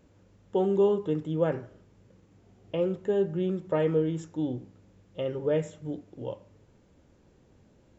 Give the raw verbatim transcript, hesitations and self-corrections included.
Punggol Twenty one Anchor Green Primary School and Westwood Walk